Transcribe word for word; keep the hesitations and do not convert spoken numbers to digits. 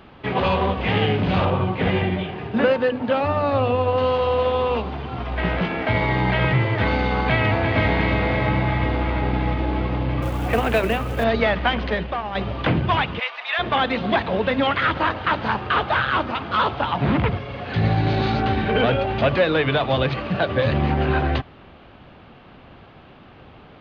Walking, walking, living dog. Can I go now? Uh, yeah, thanks, Cliff. Bye. Bye, kids. If you don't buy this record, then you're an utter, utter, utter, utter, utter. I, I dare leave it up while I do that bit.